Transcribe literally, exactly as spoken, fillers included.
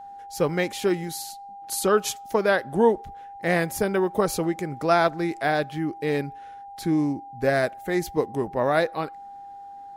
So make sure you s- search for that group and send a request so we can gladly add you in to that Facebook group. All right. On